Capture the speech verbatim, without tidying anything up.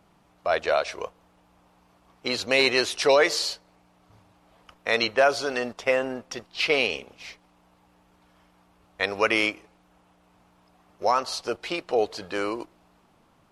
by Joshua. He's made his choice, and he doesn't intend to change. And what he wants the people to do